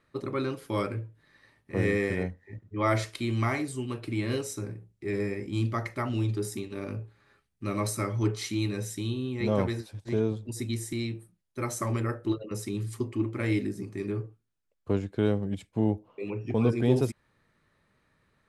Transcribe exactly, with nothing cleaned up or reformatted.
tô trabalhando fora. Pode crer. Eu acho que mais uma criança é, ia impactar muito, assim, na, na nossa rotina, assim, e aí Não, com talvez a gente certeza. conseguisse traçar o melhor plano, assim, futuro para eles, entendeu? Pode crer. E tipo, Tem um monte de quando eu coisa penso envolvida.